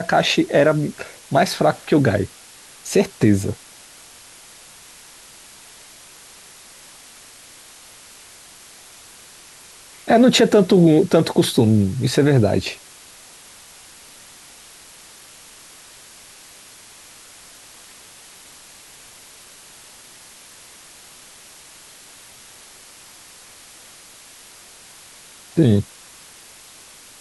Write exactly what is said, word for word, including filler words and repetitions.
Kakashi era mais fraco que o Gai. Certeza. É, não tinha tanto, tanto costume, isso é verdade. Sim.